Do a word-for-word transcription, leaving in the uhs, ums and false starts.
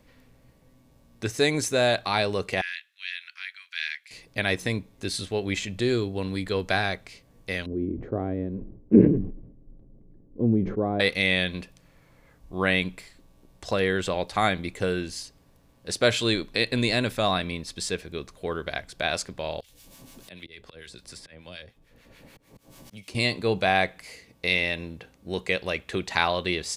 The things that I look at when I go back, and I think this is what we should do when we go back and we try and when we try and rank players all time, because especially in the N F L, I mean specifically with quarterbacks, basketball, N B A players, it's the same way. You can't go back and look at like totality of